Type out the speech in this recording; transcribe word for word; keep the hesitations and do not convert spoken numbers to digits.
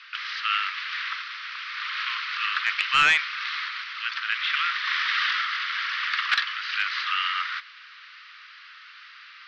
Klein, West Peninsula. This is uh